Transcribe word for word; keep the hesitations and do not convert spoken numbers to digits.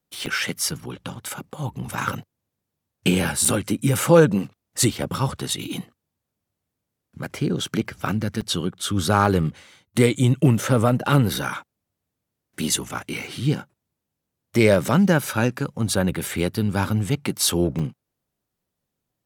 welche Schätze wohl dort verborgen waren. Er sollte ihr folgen, sicher brauchte sie ihn. Matthäus' Blick wanderte zurück zu Salem, der ihn unverwandt ansah. Wieso war er hier? Der Wanderfalke und seine Gefährtin waren weggezogen.